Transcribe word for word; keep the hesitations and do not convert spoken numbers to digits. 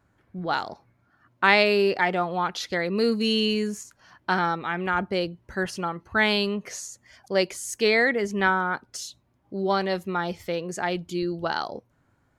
well. I I don't watch scary movies. Um, I'm not a big person on pranks. Like, scared is not one of my things I do well.